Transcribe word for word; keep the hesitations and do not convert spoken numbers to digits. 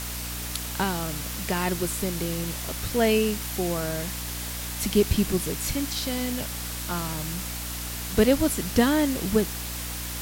um, God was sending a plague for to get people's attention, um, but it was done with